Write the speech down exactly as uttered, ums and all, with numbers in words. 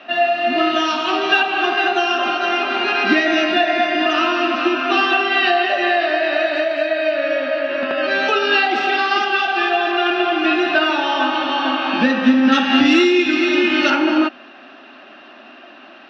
जिन्ना पीर